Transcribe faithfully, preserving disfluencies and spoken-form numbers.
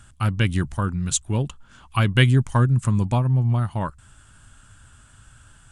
I beg your pardon, Miss Gwilt. I beg your pardon from the bottom of my heart.